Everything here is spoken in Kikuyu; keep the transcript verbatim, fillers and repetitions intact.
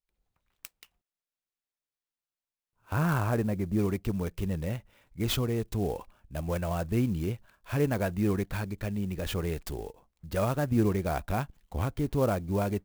Haha harĩ na gĩthiũrũrĩ kĩmwe kĩnene gĩcoretwo, na mwena wa thĩiniĩ harĩ na gathiũrũrĩ kangĩ kanini gacoretwo. Nja wa gathiũrũrĩ gaka kũhakĩtwo rangi wa